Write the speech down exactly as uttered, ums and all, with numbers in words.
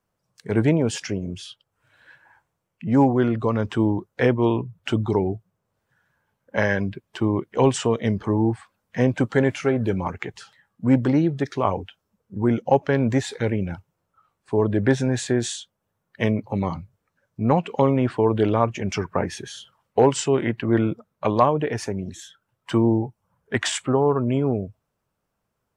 revenue streams, you will gonna to able to grow and to also improve and to penetrate the market. We believe the cloud will open this arena for the businesses in Oman, not only for the large enterprises. Also, it will allow the S M Es to explore new